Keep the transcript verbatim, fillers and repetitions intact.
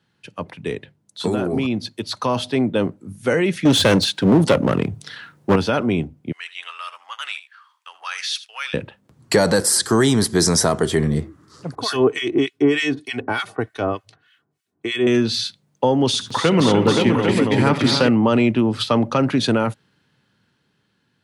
up to date. So Ooh. That means it's costing them very few cents to move that money. What does that mean? You're making a lot of money. Now why spoil it? God, that screams business opportunity. Of course. So it, it is in Africa, it is almost criminal that you, you have to send money to some countries in Africa